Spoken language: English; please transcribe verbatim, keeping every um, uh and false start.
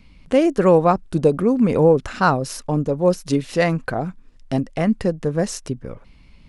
They drove up to the gloomy old house on the Vozdivzhenka and entered the vestibule.